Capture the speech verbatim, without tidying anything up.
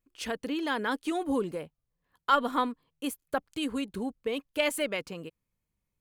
چھتری لانا کیوں بھول گئے؟ اب ہم اس تپتی ہوئی دھوپ میں کیسے بیٹھیں گے؟